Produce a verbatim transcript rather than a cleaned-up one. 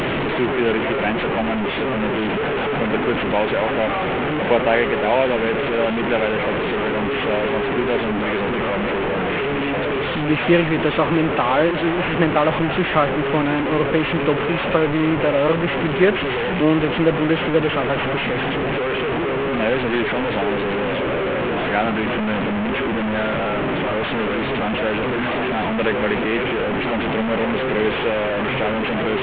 versucht wieder richtig reinzukommen. Das ist natürlich von der kurzen Pause auch ein paar Tage gedauert, aber jetzt äh, mittlerweile schaut es ganz, ganz gut aus und wie gesagt, die Form ist schon. Wie schwierig wird das auch mental? Also ist es mental auch umzuschalten von einem europäischen Top-Fußball, wie der Euro gespielt wird, und jetzt in der Bundesliga das Alltagsgeschäft? Nein, das ist natürlich schon was anderes. Also, ja, natürlich von den, von den Mitspielern her, das Außen ist zwangsweise eine andere Qualität, das Ganze drumherum ist größer, das Stadion schon größer.